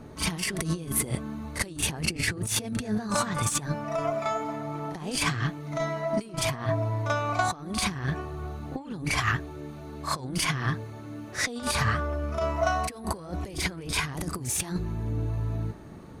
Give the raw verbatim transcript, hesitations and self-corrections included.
茶树的叶子可以调制出千变万化的香，白茶、绿茶、黄茶、乌龙茶、红茶、黑茶，中国被称为茶的故乡。